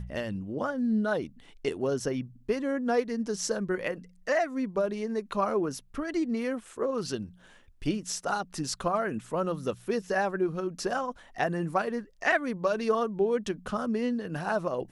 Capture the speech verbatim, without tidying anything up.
And one night, it was a bitter night in December, and everybody in the car was pretty near frozen. Pete stopped his car in front of the Fifth Avenue Hotel and invited everybody on board to come in and have a